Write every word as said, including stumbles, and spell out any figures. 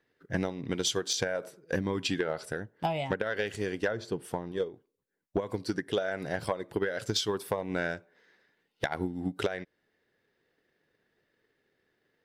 En dan met een soort sad emoji erachter. Oh, ja. Maar daar reageer ik juist op van, yo, welcome to the clan. En gewoon, ik probeer echt een soort van, uh, ja, hoe, hoe klein...